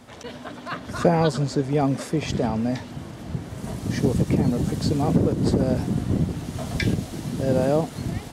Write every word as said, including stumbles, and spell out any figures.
Thousands of young fish down there. Not sure if the camera picks them up, but uh, there they are.